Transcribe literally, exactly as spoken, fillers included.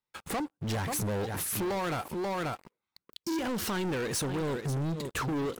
From Jacksonville, Florida, Florida. E L Finder is a real neat tool